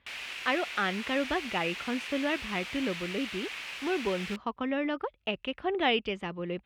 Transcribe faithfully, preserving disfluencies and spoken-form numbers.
আৰু আন কাৰোবাক গাড়ীখন চলোৱাৰ ভাৰটো ল'বলৈ দি মোৰ বন্ধুসকলৰ লগত একেখন গাড়ীতে যাবলৈ